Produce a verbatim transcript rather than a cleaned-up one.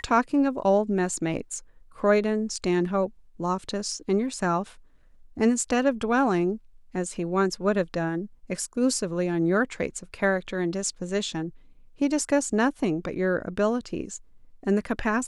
talking of old messmates, Croydon, Stanhope, Loftus, and yourself, and instead of dwelling, as he once would have done, exclusively on your traits of character and disposition, he discussed nothing but your abilities and the capacity